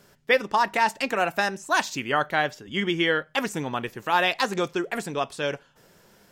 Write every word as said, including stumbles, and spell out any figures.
Favorite the podcast, anchor.fm slash TV archives, so that you can be here every single Monday through Friday as I go through every single episode